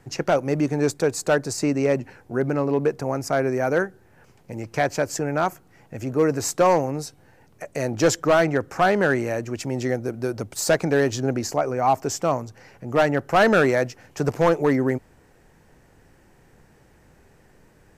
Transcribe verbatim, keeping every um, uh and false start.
chip out. Maybe you can just start to see the edge ribbon a little bit to one side or the other, and you catch that soon enough. And if you go to the stones and just grind your primary edge, which means you're gonna, the, the, the secondary edge is going to be slightly off the stones, and grind your primary edge to the point where you remove